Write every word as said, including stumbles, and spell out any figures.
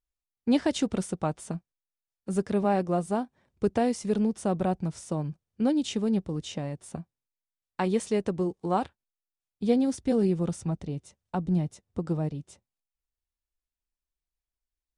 Не хочу просыпаться. Закрывая глаза, пытаюсь вернуться обратно в сон, но ничего не получается. А если это был Лар? Я не успела его рассмотреть, обнять, поговорить.